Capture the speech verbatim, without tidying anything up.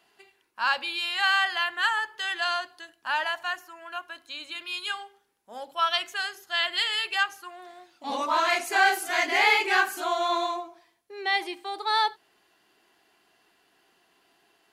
Habillés à la matelote, à la façon leurs petits yeux mignons, on croirait que ce seraient des garçons. On croirait que ce seraient des garçons. Mais il faudra